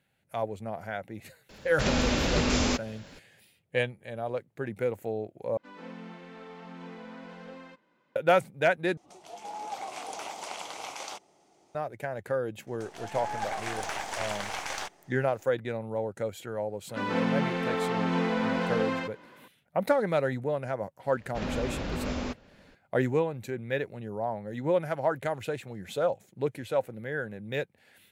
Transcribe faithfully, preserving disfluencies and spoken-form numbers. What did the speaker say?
I was not happy. and and I looked pretty pitiful. Uh, that's that did not the kind of courage we're we're talking about here. Um, you're not afraid to get on a roller coaster, all those things. Maybe it takes some you know, courage, but I'm talking about, are you willing to have a hard conversation with somebody? Are you willing to admit it when you're wrong? Are you willing to have a hard conversation with yourself? Look yourself in the mirror and admit